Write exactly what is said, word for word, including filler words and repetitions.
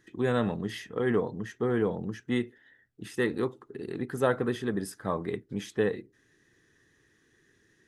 uyanamamış, öyle olmuş, böyle olmuş. Bir işte yok, bir kız arkadaşıyla birisi kavga etmiş de